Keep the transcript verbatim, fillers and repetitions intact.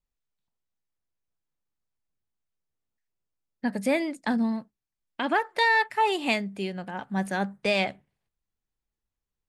なんか全、あの、アバター改変っていうのがまずあって、